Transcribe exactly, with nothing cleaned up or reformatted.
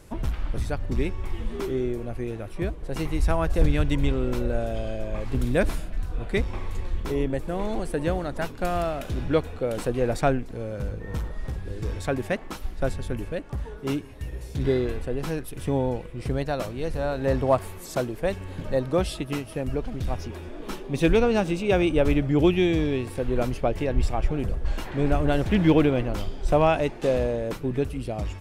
Parce que ça a coulé et on a fait les toitures. Ça, ça a terminé en deux mille neuf. Okay. Et maintenant, c'est-à-dire on attaque le bloc, c'est-à-dire la salle, euh, la salle de fête, ça c'est la salle de fête. Et c'est-à-dire si on, le chemin est à l'arrière, c'est l'aile droite, salle de fête, l'aile gauche, c'est un bloc administratif. Mais ce bloc administratif, il y avait, il y avait le bureau de, de la municipalité, l'administration dedans. Mais on n'a plus de bureau de maintenant. Ça va être euh, pour d'autres usages.